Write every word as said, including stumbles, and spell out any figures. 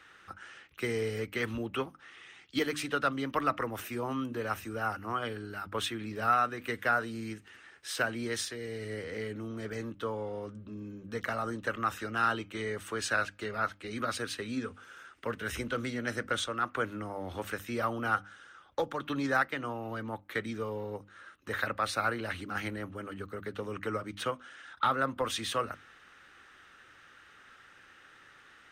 que, que es mutuo. Y el éxito también por la promoción de la ciudad, ¿no? La posibilidad de que Cádiz saliese en un evento de calado internacional y que fuese que, va, que iba a ser seguido por trescientos millones de personas, pues nos ofrecía una oportunidad que no hemos querido dejar pasar, y las imágenes, bueno, yo creo que todo el que lo ha visto hablan por sí solas.